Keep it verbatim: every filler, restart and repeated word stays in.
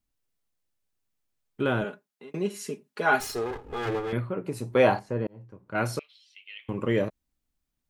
Claro, en ese caso, bueno, lo mejor que se puede hacer en estos casos, si querés un ruido